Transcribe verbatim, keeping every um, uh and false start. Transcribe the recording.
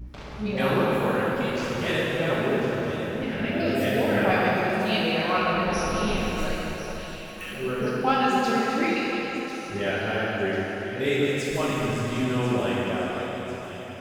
You gotta look for it, you can't just get it, you gotta live to get it, Yeah, maybe and it's more if I went to Candy, I wanted to go ski, and it's like the fun is to retreat. Yeah, I agree. It it's funny 'cause do you know, like, uh